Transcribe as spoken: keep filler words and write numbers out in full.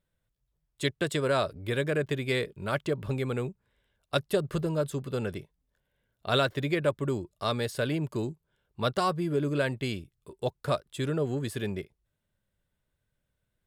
చిట్టచివర గిరగిర తిరిగే నాట్యభంగిమను అత్యద్భుతంగా చూపుతున్నది. అలా తిరిగేటప్పుడు ఆమె సలీంకు మతాబీ వెలుగులాంటి ఒక్క చిరునవ్వు విసిరింది.